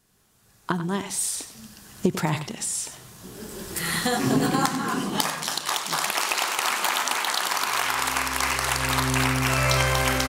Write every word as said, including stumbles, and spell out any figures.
unless they practice.